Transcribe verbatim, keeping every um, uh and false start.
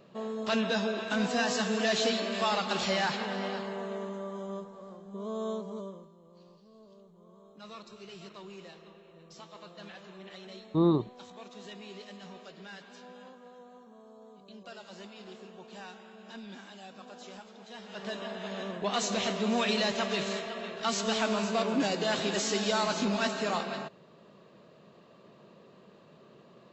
قلبه أنفاسه لا شيء فارق الحياة. نظرت إليه طويلا سقطت دمعة من عيني. أخبرت زميلي أنه قد مات. انطلق زميلي في البكاء أما أنا فقد شهقت شهقة وأصبحت دموعي لا تقف. أصبح منظرنا داخل السيارة مؤثرا.